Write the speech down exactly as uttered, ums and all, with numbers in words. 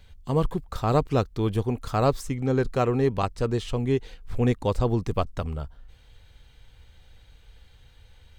আমার খুব খারাপ লাগত যখন খারাপ সিগন্যালের কারণে বাচ্চাদের সঙ্গে ফোনে কথা বলতে পারতাম না।